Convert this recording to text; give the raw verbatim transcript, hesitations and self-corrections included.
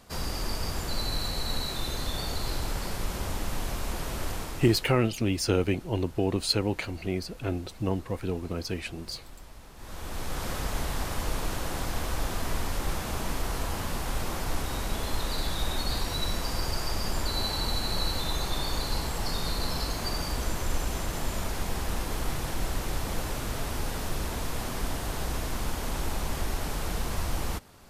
He is currently serving on the board of several companies and non-profit organizations.